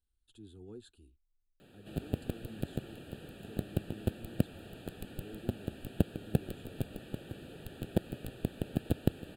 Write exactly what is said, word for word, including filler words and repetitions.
to Zawoyski. I began telling the story